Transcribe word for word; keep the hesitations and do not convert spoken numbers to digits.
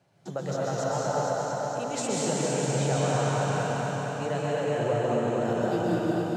sebagai seorang sahabat ini sudah musyawarah kira-kira dua minggu lalu